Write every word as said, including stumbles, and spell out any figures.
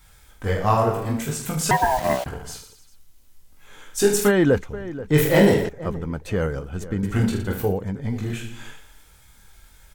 They are of interest from several angles. Since very little, if any, of the material has been printed before in English,